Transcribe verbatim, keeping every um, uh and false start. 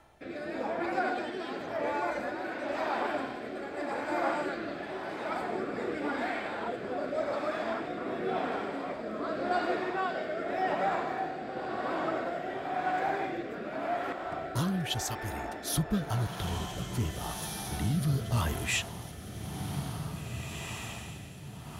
ආයුෂ සපිරි සුප අනුත්තර වේවා. ලීව ආයුෂ්